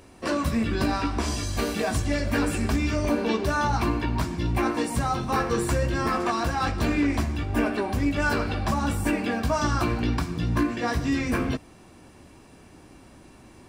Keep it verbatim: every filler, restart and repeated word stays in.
διπλά και ασκέταση δύο ποτά. Κάθε Σάββατο σε ένα μπαράκι, για το μήνα πας σινεμά. Κυριακή